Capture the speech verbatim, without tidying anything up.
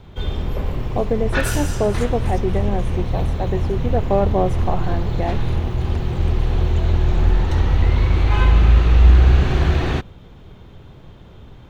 قابل ذکر است بازی با پدیده نزدیک است و به زودی به غار باز خواهند گشت.